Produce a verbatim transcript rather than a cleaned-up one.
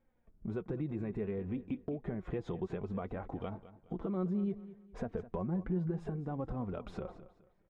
Vous obtenez des intérêts élevés et aucun frais sur vos services bancaires courants. Autrement dit, ça fait pas mal plus de scènes dans votre enveloppe, ça.